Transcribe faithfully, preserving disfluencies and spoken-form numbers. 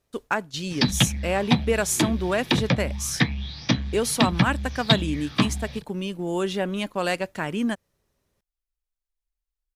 há dias. É a liberação do F G T S. Eu sou a Marta Cavalini e quem está aqui comigo hoje é a minha colega Karina